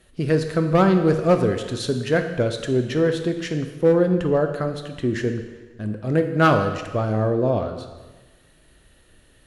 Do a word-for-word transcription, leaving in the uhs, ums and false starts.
He has combined with others to subject us to a jurisdiction foreign to our Constitution and unacknowledged by our laws.